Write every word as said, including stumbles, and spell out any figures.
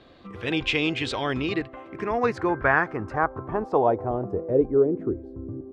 If any changes are needed, you can always go back and tap the pencil icon to edit your entries.